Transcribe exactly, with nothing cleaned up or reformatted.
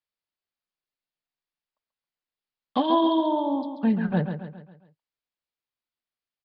ああ、はいはい。